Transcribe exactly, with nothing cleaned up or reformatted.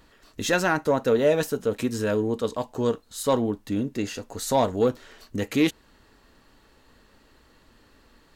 És ezáltal te, hogy elvesztetted a kétezer eurót, az akkor szarul tűnt, és akkor szar volt, de később